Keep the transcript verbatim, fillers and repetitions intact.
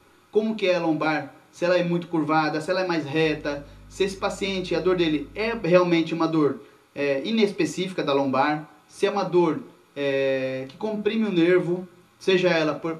Como que é a lombar? Se ela é muito curvada, se ela é mais reta, se esse paciente, a dor dele é realmente uma dor é, inespecífica da lombar, se é uma dor é, que comprime o nervo, seja ela por